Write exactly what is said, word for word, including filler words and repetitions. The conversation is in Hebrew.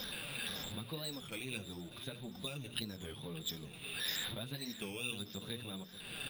מה קורה עם החליל הזה? הוא קצת מוגבל מבחינת היכולות שלו. ואז אני מתעורר וצוחק מהמחשב.